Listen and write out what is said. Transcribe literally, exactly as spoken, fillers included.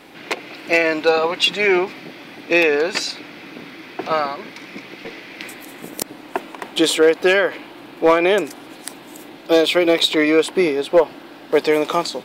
And uh, what you do is um, just right there, line in. And it's right next to your U S B as well, right there in the console.